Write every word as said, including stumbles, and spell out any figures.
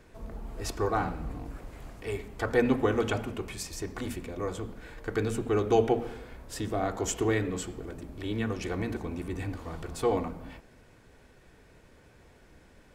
esplorando, no? E capendo quello già tutto più si semplifica, allora su, capendo su quello dopo si va costruendo su quella linea, logicamente condividendo con la persona.